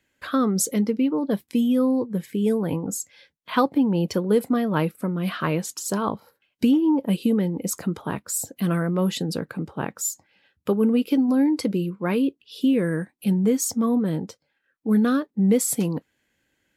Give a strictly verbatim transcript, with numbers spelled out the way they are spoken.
comes and to be able to feel the feelings, helping me to live my life from my highest self. Being a human is complex and our emotions are complex. But when we can learn to be right here in this moment, we're not missing